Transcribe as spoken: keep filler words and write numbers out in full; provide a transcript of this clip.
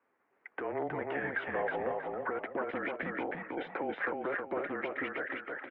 Donald McKeag's novel, Brett Butler's People, is told from Brett Butler's perspective.